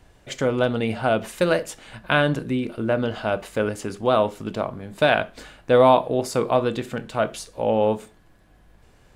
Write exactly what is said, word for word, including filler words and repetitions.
extra lemony herb fillet and the lemon herb fillet as well for the dark moon fare. There are also other different types of